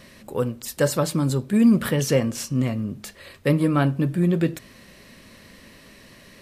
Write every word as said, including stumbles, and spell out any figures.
Und das, was man so Bühnenpräsenz nennt, wenn jemand eine Bühne betritt,